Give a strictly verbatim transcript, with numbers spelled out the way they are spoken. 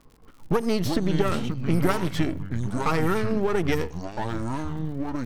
What needs to be done in gratitude? I earn what I get.